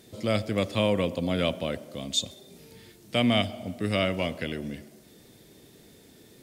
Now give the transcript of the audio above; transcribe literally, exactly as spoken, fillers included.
lähtivät haudalta majapaikkaansa. Tämä on pyhä evankeliumi.